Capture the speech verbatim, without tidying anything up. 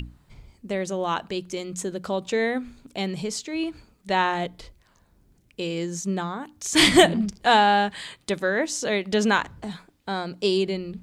there's a lot baked into the culture and the history that is not mm-hmm. uh, diverse or does not um, aid in